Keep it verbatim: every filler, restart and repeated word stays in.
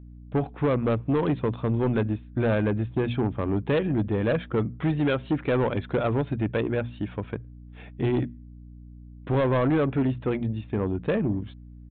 pourquoi maintenant ils sont en train de vendre la, la, la destination, enfin l'hôtel, le D L H, comme plus immersif qu'avant? Est-ce qu'avant c'était pas immersif en fait? Et pour avoir lu un peu l'historique du Disneyland Hotel, ou